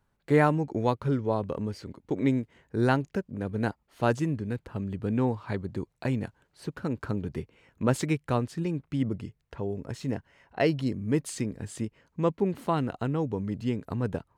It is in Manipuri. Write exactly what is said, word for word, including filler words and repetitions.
ꯀꯌꯥꯃꯨꯛ ꯋꯥꯈꯜ ꯋꯥꯕ ꯑꯃꯁꯨꯡ ꯄꯨꯛꯅꯤꯡ ꯂꯥꯡꯇꯛꯅꯕꯅ ꯐꯥꯖꯤꯟꯗꯨꯅ ꯊꯝꯂꯤꯕꯅꯣ ꯍꯥꯏꯕꯗꯨ ꯑꯩꯅ ꯁꯨꯛꯈꯪ ꯈꯪꯂꯨꯗꯦ꯫ ꯃꯁꯤꯒꯤ ꯀꯥꯎꯟꯁꯦꯂꯤꯡ ꯄꯤꯕꯒꯤ ꯊꯧꯑꯣꯡ ꯑꯁꯤꯅ ꯑꯩꯒꯤ ꯃꯤꯠꯁꯤꯡ ꯑꯁꯤ ꯃꯄꯨꯡ ꯐꯥꯅ ꯑꯅꯧꯕ ꯃꯤꯠꯌꯦꯡ ꯑꯃꯗ